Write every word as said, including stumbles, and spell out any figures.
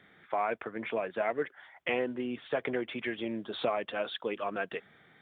five provincialized average, and the secondary teachers union decide to escalate on that day.